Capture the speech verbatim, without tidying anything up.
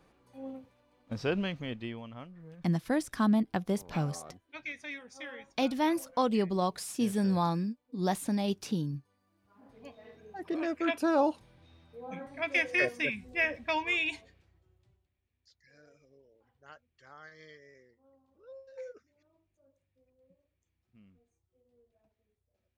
I said make me a D one hundred. And the first comment of this post. Okay, so you were serious. Advanced Audio Blog Season one, Lesson eighteen. I can never tell. Okay, fifty. Yeah, go me. Let's go. Not dying. Hmm.